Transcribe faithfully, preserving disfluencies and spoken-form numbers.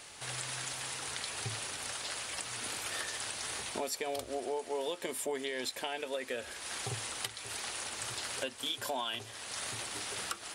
Once again, what we're looking for here is kind of like a a decline.